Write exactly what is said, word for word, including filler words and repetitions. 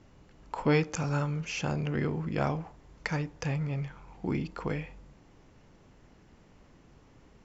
Kueh Talam Shan Rui Yao Cai Tang and Chwee Kueh